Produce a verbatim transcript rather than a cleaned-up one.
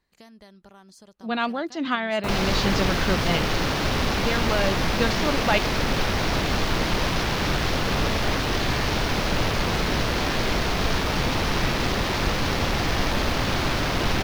When I worked in higher ed and admissions and recruitment, there was, there's sort of like,